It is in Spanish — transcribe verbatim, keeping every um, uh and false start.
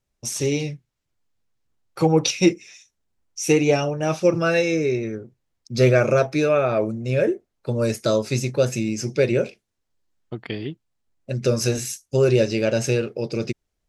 Sí, como que sería una forma de llegar rápido a un nivel como de estado físico así superior. Ok. Entonces podría llegar a ser otro tipo.